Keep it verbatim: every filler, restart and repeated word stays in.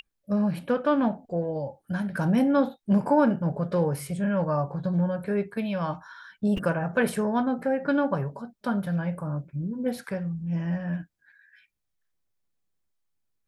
うん、人とのこう、何、画面の向こうのことを知るのが子供の教育にはいいから、やっぱり昭和の教育の方が良かったんじゃないかなと思うんですけどね。